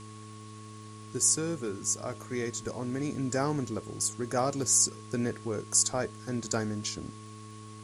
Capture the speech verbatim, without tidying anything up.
The servers are created on many endowment levels regardless of the network's type and dimension.